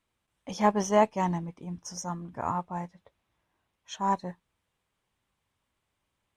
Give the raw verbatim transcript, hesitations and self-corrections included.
Ich habe sehr gerne mit ihm zusammengearbeitet. Schade.